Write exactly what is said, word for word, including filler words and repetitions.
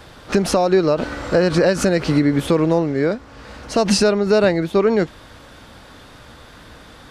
Üretim sağlıyorlar. Her, her seneki gibi bir sorun olmuyor. Satışlarımızda herhangi bir sorun yok.